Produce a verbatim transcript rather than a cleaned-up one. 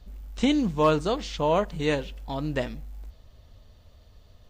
thin balls of short hair on them.